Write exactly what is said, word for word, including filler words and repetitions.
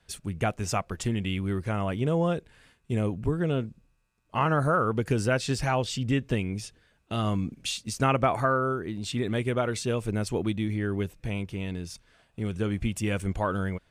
we got this opportunity, we were kind of like, you know what, you know, we're going to honor her because that's just how she did things. Um, it's not about her, and she didn't make it about herself, and that's what we do here with PanCan is, you know, with W P T F and partnering.